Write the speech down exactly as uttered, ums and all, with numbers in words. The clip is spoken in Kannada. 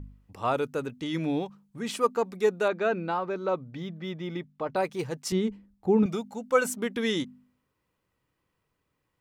ಭಾರತದ್ ಟೀಮು ವಿಶ್ವಕಪ್ ಗೆದ್ದಾಗ ನಾವೆಲ್ಲ ಬೀದ್ಬೀದಿಲಿ ಪಟಾಕಿ ಹಚ್ಚಿ ಕುಣ್ದು ಕುಪ್ಪಳ್ಸ್ಬಿಟ್ವಿ.